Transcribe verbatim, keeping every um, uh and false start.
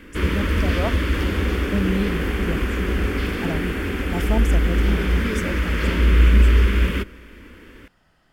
C'était bien tout à l'heure. On met une couverture. Alors, la forme, ça peut être un